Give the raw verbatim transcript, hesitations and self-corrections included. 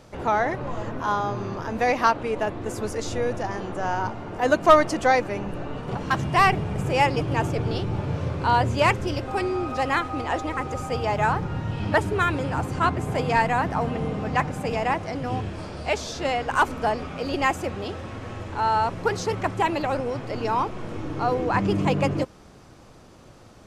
Car. Um, I'm very happy that this was issued and uh, I look forward to driving. أختار السيارة اللي تناسبني. زيارتي لكل جناح من أجنحة السيارات، بسمع من أصحاب السيارات أو من ملاك السيارات إنه إيش الأفضل اللي يناسبني. كل شركة بتعمل عروض اليوم وأكيد حيقدم